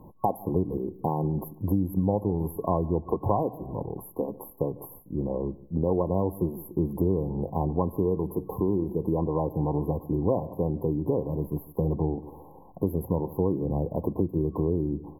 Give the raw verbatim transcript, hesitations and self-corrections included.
Absolutely. And these models are your proprietary models that, that you know, no one else is, is doing. And once you're able to prove that the underwriting models actually work, then there you go. That is a sustainable business model for you. And I, I completely agree